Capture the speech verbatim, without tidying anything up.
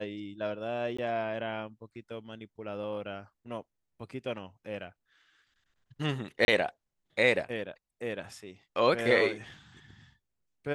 y la verdad ella era un poquito manipuladora. No, poquito no, era. Era, era. Era, era, sí. Ok. Pero,